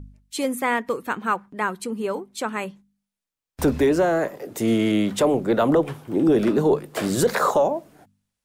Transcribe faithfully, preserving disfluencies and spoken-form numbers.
Chuyên gia tội phạm học Đào Trung Hiếu cho hay. Thực tế ra thì trong một cái đám đông những người lễ hội thì rất khó